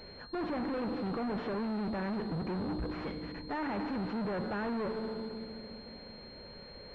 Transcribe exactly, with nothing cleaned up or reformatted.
目前可以提供的收益率大概是 五点五 percent。大家还记不记得八月